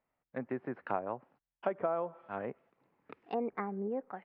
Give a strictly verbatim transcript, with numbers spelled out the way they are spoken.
And this is Kyle. Hi, Kyle. Hi. And I'm Yuko.